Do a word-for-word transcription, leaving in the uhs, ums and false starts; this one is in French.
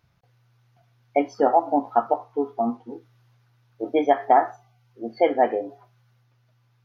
Elle se rencontre à Porto Santo, au Desertas et au Selvagem.